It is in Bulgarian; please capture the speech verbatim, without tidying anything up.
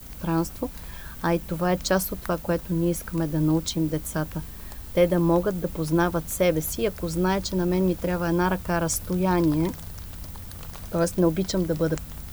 пространство, а и това е част от това, което ние искаме да научим децата. Те да могат да познават себе си. Ако знае, че на мен ми трябва една ръка разстояние, т.е. не обичам да бъда